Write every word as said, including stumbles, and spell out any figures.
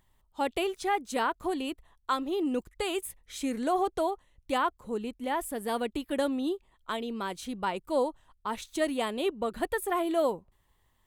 हॉटेलच्या ज्या खोलीत आम्ही नुकतेच शिरलो होतो त्या खोलीतल्या सजावटीकडं मी आणि माझी बायको आश्चर्याने बघतच राहिलो.